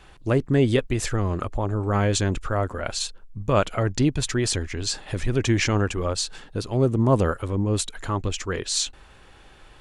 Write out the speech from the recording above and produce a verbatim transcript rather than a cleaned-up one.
Light may yet be thrown upon her rise and progress, but our deepest researches have hitherto shown her to us as only the mother of a most accomplished race.